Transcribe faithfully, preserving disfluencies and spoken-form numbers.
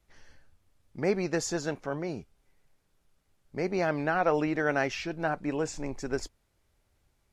Maybe this isn't for me. Maybe I'm not a leader and I should not be listening to this